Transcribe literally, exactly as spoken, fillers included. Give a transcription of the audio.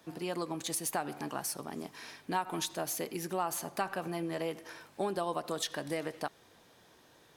Prijedlogom će se staviti na glasovanje. Nakon što se izglasa takav dnevni red, onda ova točka deveta